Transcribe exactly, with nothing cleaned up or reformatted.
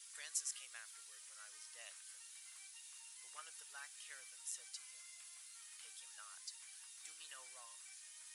Francis came afterward when I was dead for me. But one of the black cherubim said to him, "Take him not. Do me no wrong.